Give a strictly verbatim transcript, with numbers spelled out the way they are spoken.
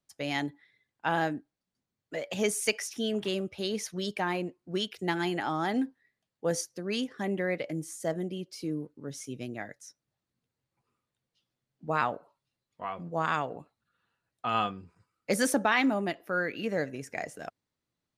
span. Um, his sixteen game pace week nine, week nine on was three hundred seventy-two receiving yards. Wow. Wow. Wow. Um, Is this a buy moment for either of these guys, though?